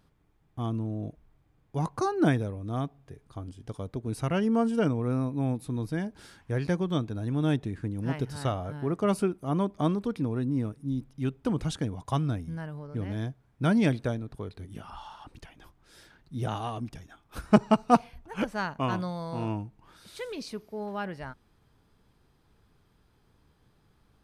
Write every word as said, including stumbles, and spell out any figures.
あの分かんないだろうなって感じだから、特にサラリーマン時代の俺のそのねやりたいことなんて何もないというふうに思っててさ、はいはいはい、俺からするあのあの時の俺に言っても確かに分かんないよね。なるほどね。何やりたいのとか言っていやーみたいないやーみたいななんかさ、あのーうん、趣味趣向はあるじゃん。